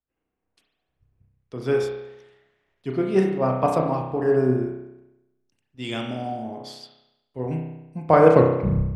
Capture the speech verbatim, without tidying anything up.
Entonces, yo creo que va- pasa más por el, digamos, por un, un par de factores.